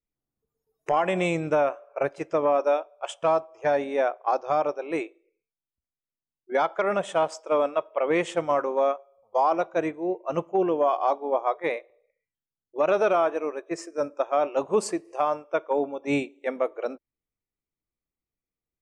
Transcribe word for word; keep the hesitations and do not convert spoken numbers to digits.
ಪಾಣಿನಿಯಿಂದ ರಚಿತವಾದ ಅಷ್ಟಾಧ್ಯಾಯಿಯ ಆಧಾರದಲ್ಲಿ ವ್ಯಾಕರಣಶಾಸ್ತ್ರವನ್ನು ಪ್ರವೇಶ ಮಾಡುವ ಬಾಲಕರಿಗೂ ಅನುಕೂಲವ ಆಗುವ ಹಾಗೆ ವರದರಾಜರು ರಚಿಸಿದಂತಹ ಲಘು ಸಿದ್ಧಾಂತ ಕೌಮುದಿ ಎಂಬ ಗ್ರಂಥ